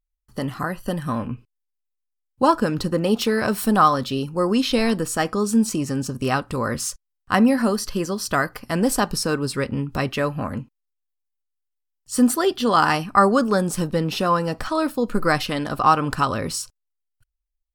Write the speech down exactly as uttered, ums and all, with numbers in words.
than hearth and home. Welcome to the Nature of Phenology, where we share the cycles and seasons of the outdoors. I'm your host, Hazel Stark, and this episode was written by Joe Horn. Since late July, our woodlands have been showing a colorful progression of autumn colors.